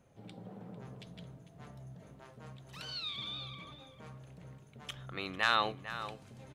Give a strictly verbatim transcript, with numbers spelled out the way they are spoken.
I mean, now, now,